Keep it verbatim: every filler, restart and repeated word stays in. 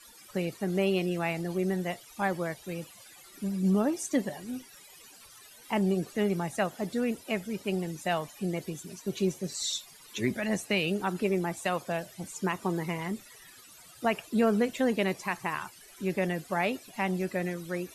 clear for me anyway, and the women that I work with, most of them, and including myself, are doing everything themselves in their business, which is the stupidest thing. I'm giving myself a, a smack on the hand. Like, you're literally going to tap out. You're going to break and you're going to reach